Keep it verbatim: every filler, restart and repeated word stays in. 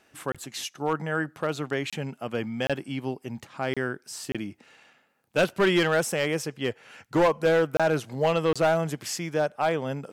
for its extraordinary preservation of a medieval entire city. That's pretty interesting. I guess if you go up there, that is one of those islands. If you see that island,